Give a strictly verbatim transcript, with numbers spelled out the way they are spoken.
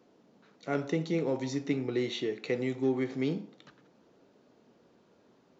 I'm thinking of visiting Malaysia Can YOU Go with Me